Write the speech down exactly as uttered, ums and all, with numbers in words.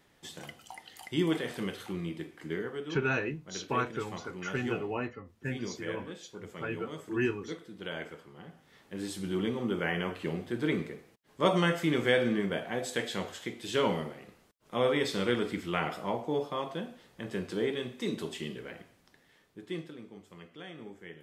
staan. Hier wordt echter met groen niet de kleur bedoeld. Today, spy films have trended away from fantasy elements worden van jonge, vroeggeplukte druiven gemaakt. En het is de bedoeling om de wijn ook jong te drinken. Wat maakt Vinho Verde nu bij uitstek zo'n geschikte zomerwijn? Allereerst een relatief laag alcoholgehalte en ten tweede een tinteltje in de wijn. De tinteling komt van een kleine hoeveelheid